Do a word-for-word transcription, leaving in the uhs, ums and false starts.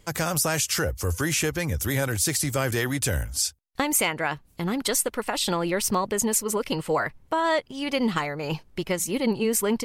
dot com slash trip for free shipping and three sixty-five day returns. I'm Sandra, and I'm just the professional your small business was looking for. But you didn't hire me because you didn't use LinkedIn